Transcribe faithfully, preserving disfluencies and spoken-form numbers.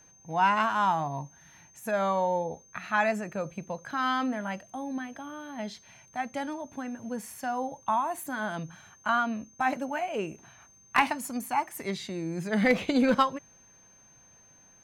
Wow. So how does it go? People come, they're like, oh my gosh, that dental appointment was so awesome. Um, by the way, I have some sex issues, or can you help me?